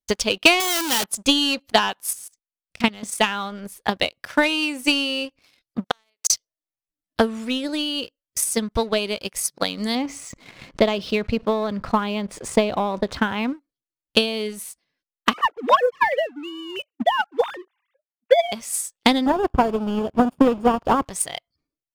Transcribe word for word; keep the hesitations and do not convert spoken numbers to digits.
to take in. That's deep. That's kind of sounds a bit crazy. But a really simple way to explain this that I hear people and clients say all the time is, I have one part of me that wants this, and another part of me that wants the exact opposite.